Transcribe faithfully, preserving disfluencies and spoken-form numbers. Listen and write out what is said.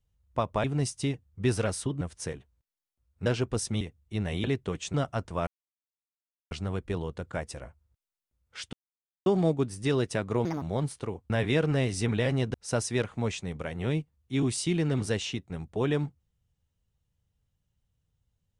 По пассивности безрассудно в цель. Даже посмея и наили точно отважного пилота катера. Что могут сделать огромному монстру, наверное, земляне со сверхмощной броней и усиленным защитным полем?